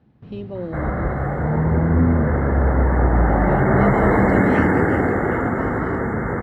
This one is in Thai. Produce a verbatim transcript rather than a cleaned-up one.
พี่โบไม่รู้ว่าโบเขาจะไม่อยากแต่งงานกับเราหรือเปล่า